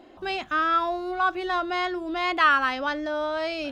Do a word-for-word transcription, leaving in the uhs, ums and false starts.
ไม่เอารอบที่แล้วแม่รู้แม่ด่าหลายวันเลย